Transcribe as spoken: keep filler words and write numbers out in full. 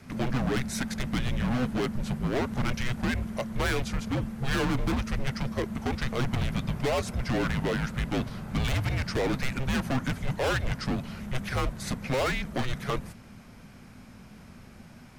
Do we rate sixty billion euro of weapons of war put into Ukraine? Uh, my answer is no. We are a military-neutral co country. I believe that the vast majority of Irish people believe in neutrality, and therefore, if you are neutral, you can't supply or you can't